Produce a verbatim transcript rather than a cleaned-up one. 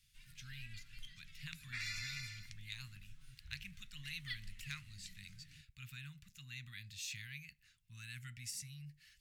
dreams, but temper your dreams with reality. I can put the labor into countless things, but if I don't put the labor into sharing it, will it ever be seen?